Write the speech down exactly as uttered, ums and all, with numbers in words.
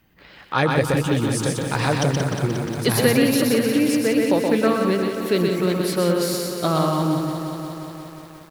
I've definitely used it. I have joined a couple of groups. It's very so basically it's very popular with influencers. Um,